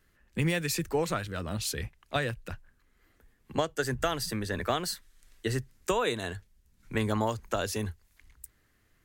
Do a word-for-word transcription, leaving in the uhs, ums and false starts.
Niin mieti sit, kun osais vielä tanssia. Ai että. Mä ottaisin tanssimisen kanssa. Ja sit toinen, minkä mä ottaisin,